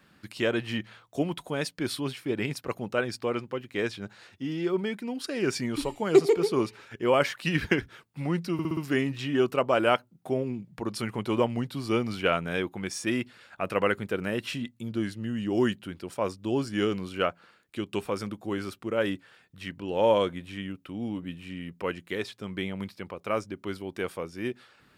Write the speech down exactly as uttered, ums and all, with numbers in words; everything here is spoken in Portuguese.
que era de como tu conhece pessoas diferentes pra contarem histórias no podcast, né? E eu meio que não sei, assim, eu só conheço as pessoas. Eu acho que muito vem de eu trabalhar com produção de conteúdo há muitos anos já, né? Eu comecei a trabalhar com internet em dois mil e oito, então faz doze anos já que eu tô fazendo coisas por aí, de blog, de YouTube, de podcast também há muito tempo atrás, depois voltei a fazer.